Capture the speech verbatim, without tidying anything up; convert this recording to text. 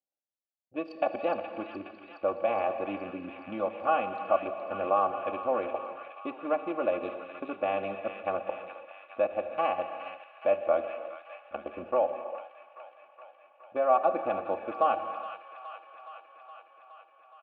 This epidemic, which is so bad that even the New York Times published an alarm editorial, is directly related to the banning of chemicals that had had bedbugs under control. There are other chemicals besides.